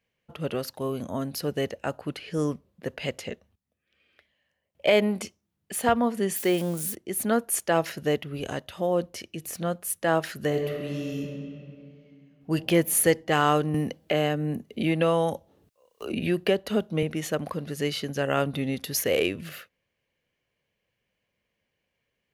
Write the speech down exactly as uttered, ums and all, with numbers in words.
what was going on so that I could heal the pattern. And some of these things, it's not stuff that we are taught. It's not stuff that we we get set down. Um, you know, you get taught maybe some conversations around you need to save.